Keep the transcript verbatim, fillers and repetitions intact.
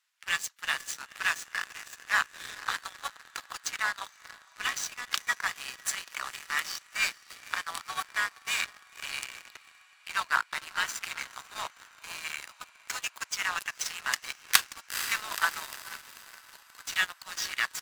プラスプラスプラスなんですが、あのもっとこちらのブラシがね中についておりまして、あの濃淡で、えー、色がありますけれども、えー、本当にこちら私今ねとってもあのこちらのコンシーラー